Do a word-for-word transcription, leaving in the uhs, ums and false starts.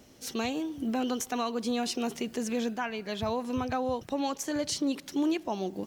ósmej, będąc tam o godzinie osiemnastej, to zwierzę dalej leżało, wymagało pomocy, lecz nikt mu nie pomógł.